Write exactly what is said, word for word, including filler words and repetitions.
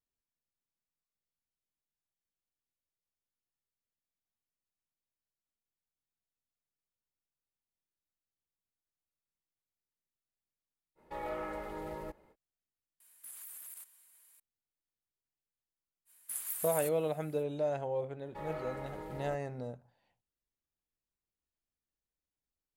صح، اي والله الحمد لله. هو في- نرجع للنهاية ان